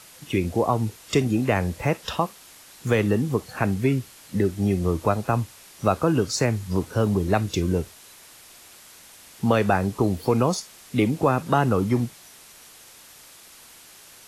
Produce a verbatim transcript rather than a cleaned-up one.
Chuyện của ông trên diễn đàn TED Talk về lĩnh vực hành vi được nhiều người quan tâm và có lượt xem vượt hơn mười lăm triệu lượt. Mời bạn cùng Phonos điểm qua ba nội dung